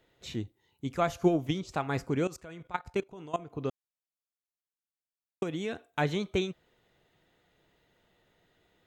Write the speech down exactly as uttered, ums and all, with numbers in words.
e que eu acho que o ouvinte está mais curioso, que é o impacto econômico do a gente tem